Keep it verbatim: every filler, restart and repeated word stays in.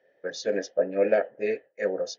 versión española de Eurosport.